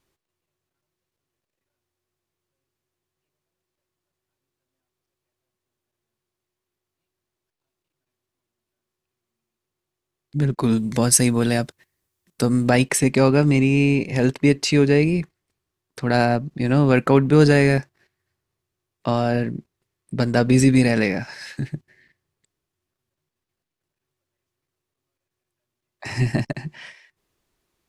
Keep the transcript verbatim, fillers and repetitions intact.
बिल्कुल, बहुत सही बोले आप। तो बाइक से क्या होगा, मेरी हेल्थ भी अच्छी हो जाएगी, थोड़ा यू नो वर्कआउट भी हो जाएगा, और बंदा बिजी भी रह लेगा।